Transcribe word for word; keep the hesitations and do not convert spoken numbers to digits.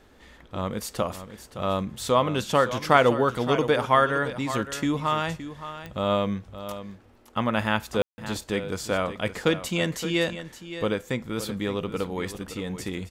Um, it's tough. Um, it's tough. Um, so I'm going to start so to try to work to a little bit harder. Bit These harder. are too These high. Are too high. Um, um, I'm going to have to just dig this out. I could T N T it, but I think this would be a little bit of a waste of T N T.